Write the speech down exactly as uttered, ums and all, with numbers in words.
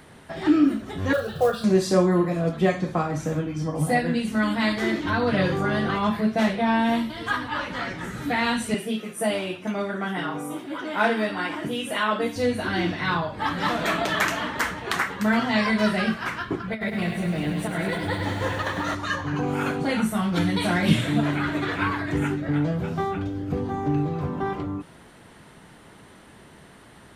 There was a portion of this show we were going to objectify seventies Merle Haggard. seventies Merle Haggard. I would have run off with that guy fast as he could say, come over to my house. I would have been like, peace out, bitches, I am out. Merle Haggard was a very handsome man. Sorry. Play the song, women. Sorry.